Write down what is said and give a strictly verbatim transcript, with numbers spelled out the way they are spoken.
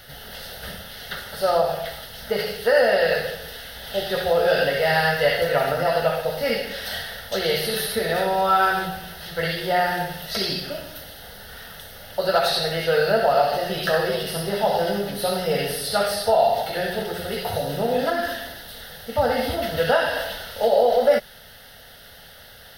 Så dette holdt jo på å ødelegge det programmet de hadde lagt opp til. Og Jesus kunne jo bli sliten. Og det verste med de bødene var at det virket jo ikke som de hadde noen som helst slags bakgrunn for hvorfor de kom noen. De bare gjorde det. Og, og, og